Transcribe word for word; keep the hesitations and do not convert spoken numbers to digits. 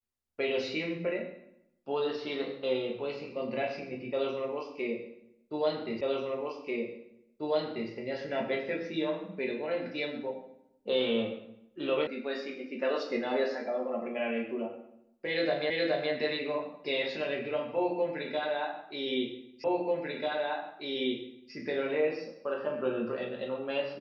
pero siempre puedes ir, eh, puedes encontrar significados nuevos que tú antes, significados nuevos que tú antes tenías una percepción, pero con el tiempo eh, lo ves tipo de significados que no habías sacado con la primera lectura. Pero también, pero también te digo que es una lectura un poco complicada y un poco complicada y si te lo lees, por ejemplo, en, el- en en un mes